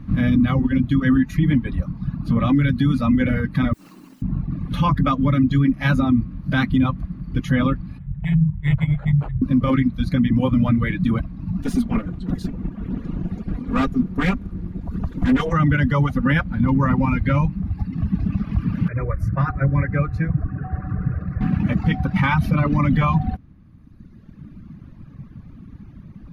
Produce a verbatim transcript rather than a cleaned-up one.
and now we're going to do a retrieving video. So what I'm going to do is I'm going to kind of talk about what I'm doing as I'm backing up the trailer. In boating, there's going to be more than one way to do it. This is one of them, as you can see. We're at the ramp. I know where I'm going to go with the ramp. I know where I want to go. I know what spot I want to go to. I picked the path that I want to go.